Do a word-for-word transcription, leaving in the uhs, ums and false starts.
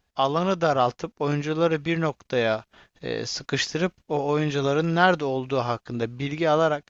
Alanı daraltıp oyuncuları bir noktaya e, sıkıştırıp o oyuncuların nerede olduğu hakkında bilgi alarak